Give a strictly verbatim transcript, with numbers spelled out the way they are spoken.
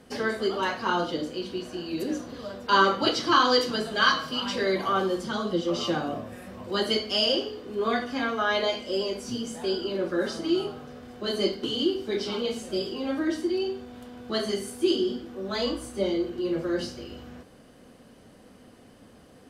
Historically black colleges, H B C Us. Um, which college was not featured on the television show? Was it A, North Carolina A and T State University? Was it B, Virginia State University? Was it C, Langston University?